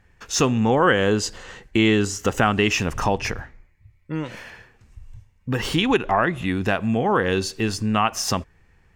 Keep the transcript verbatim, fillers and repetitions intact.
So mores is the foundation of culture. Mm. But he would argue that mores is not something